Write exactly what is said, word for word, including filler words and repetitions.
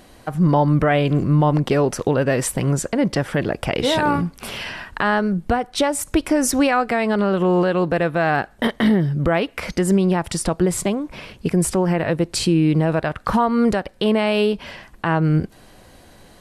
Of mom brain, mom guilt, all of those things in a different location. Yeah. Um, but just because we are going on a little little bit of a break doesn't mean you have to stop listening. You can still head over to nova dot com dot n a. Um,